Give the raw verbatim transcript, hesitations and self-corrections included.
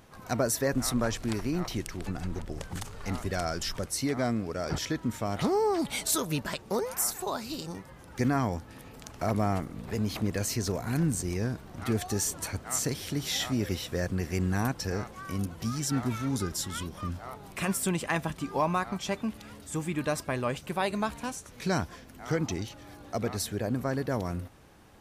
Aber es werden zum Beispiel Rentiertouren angeboten. Entweder als Spaziergang oder als Schlittenfahrt. Hm, so wie bei uns vorhin. Genau. Aber wenn ich mir das hier so ansehe, dürfte es tatsächlich schwierig werden, Renate in diesem Gewusel zu suchen. Kannst du nicht einfach die Ohrmarken checken, so wie du das bei Leuchtgeweih gemacht hast? Klar, könnte ich, aber das würde eine Weile dauern.